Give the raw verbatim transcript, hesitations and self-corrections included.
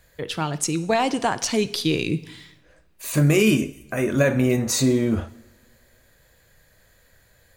spirituality. Where did that take you? For me, it led me into